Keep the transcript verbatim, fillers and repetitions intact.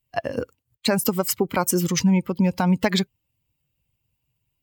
często we współpracy z różnymi podmiotami, także